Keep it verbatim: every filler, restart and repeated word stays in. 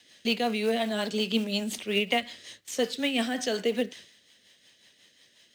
दिल्ली का व्यू है, अनारकली की मेन स्ट्रीट है। सच में यहाँ चलते फिर